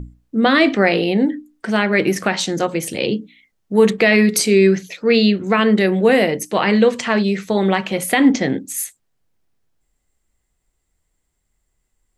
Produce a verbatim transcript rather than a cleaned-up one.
my brain, because I wrote these questions, obviously, would go to three random words, but I loved how you form like a sentence.